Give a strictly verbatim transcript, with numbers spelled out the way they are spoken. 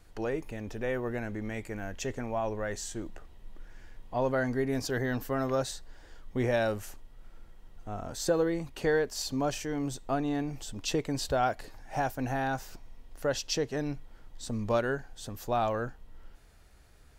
Blake, and today we're going to be making a chicken wild rice soup. All of our ingredients are here in front of us. We have uh, celery, carrots, mushrooms, onion, some chicken stock, half and half, fresh chicken, some butter, some flour,